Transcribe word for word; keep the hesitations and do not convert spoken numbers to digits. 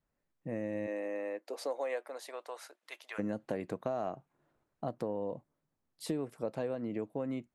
えー、とその翻訳の仕事をできるようになったりとか、あと中国とか台湾に旅行に行っ